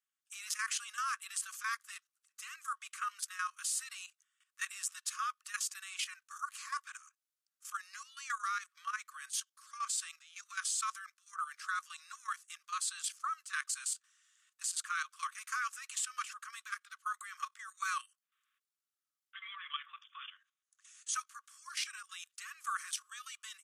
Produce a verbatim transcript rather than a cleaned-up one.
It is actually not. It is the fact that Denver becomes now a city that is the top destination per capita for newly arrived migrants crossing the U S southern border and traveling north in buses from Texas. This is Kyle Clark. Hey, Kyle, thank you so much for coming back to the program. Hope you're well. Good morning, Michael. It's a pleasure. So proportionately, Denver has really been